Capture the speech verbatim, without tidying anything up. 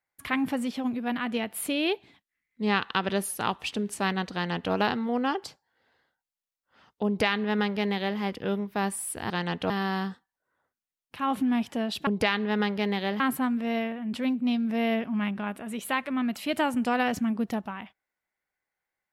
Krankenversicherung über ein A D A C. Ja, aber das ist auch bestimmt zweihundert, dreihundert Dollar im Monat. Und dann, wenn man generell halt irgendwas dreihundert Dollar kaufen möchte. Sp- und dann, wenn man generell Spaß haben will, einen Drink nehmen will, oh mein Gott. Also ich sage immer, mit viertausend Dollar ist man gut dabei.